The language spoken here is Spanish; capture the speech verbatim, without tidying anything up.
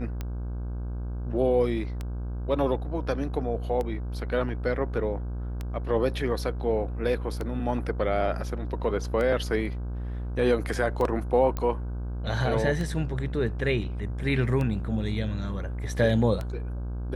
Voy bueno, lo ocupo también como hobby, sacar a mi perro, pero aprovecho y lo saco lejos en un monte para hacer un poco de esfuerzo y, y ahí aunque sea corre un poco, Ajá, o sea, pero haces un poquito de trail, de trail running, como le llaman ahora, que está de moda.